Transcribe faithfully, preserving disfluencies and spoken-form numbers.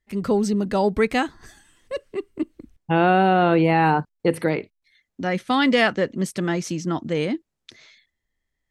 and calls him a gold bricker. Oh, yeah. It's great. They find out that Mister Macy's not there.